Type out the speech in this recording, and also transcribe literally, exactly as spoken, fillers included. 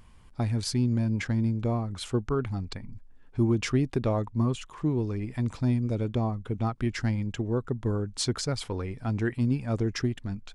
I have seen men training dogs for bird hunting, who would treat the dog most cruelly and claim that a dog could not be trained to work a bird successfully under any other treatment.